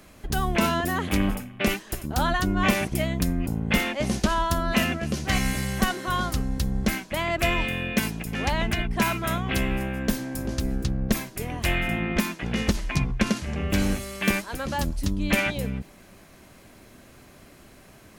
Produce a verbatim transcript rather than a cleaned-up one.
Don't wanna, all I'm asking is for a little respect. Come home, baby, when you come home. Yeah, I'm about to give you